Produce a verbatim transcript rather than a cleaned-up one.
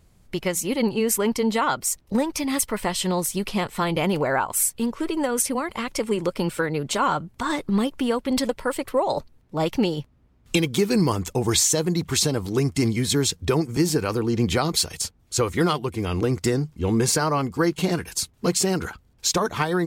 Because you didn't use LinkedIn Jobs. LinkedIn has professionals you can't find anywhere else, including those who aren't actively looking for a new job, but might be open to the perfect role, like me. In a given month, over seventy percent of LinkedIn users don't visit other leading job sites. So if you're not looking on LinkedIn, you'll miss out on great candidates, like Sandra. Start hiring